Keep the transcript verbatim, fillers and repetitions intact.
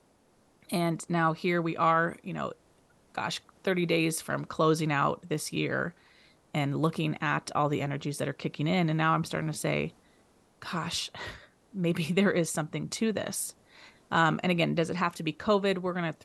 And now here we are, you know, gosh, thirty days from closing out this year and looking at all the energies that are kicking in. And now I'm starting to say, gosh, maybe there is something to this. Um, and again, does it have to be COVID? We're going to